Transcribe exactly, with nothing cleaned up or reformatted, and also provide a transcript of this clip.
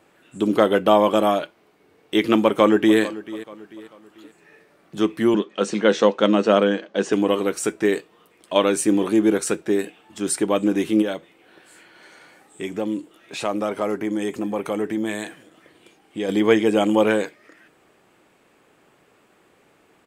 दुमका गड्ढा वगैरह एक नंबर क्वालिटी है। जो प्योर असील का शौक करना चाह रहे हैं ऐसे मुर्ग रख सकते और ऐसी मुर्गी भी रख सकते, जो इसके बाद में देखेंगे आप। एकदम शानदार क्वालिटी में, एक नंबर क्वालिटी में है। ये अली भाई का जानवर है।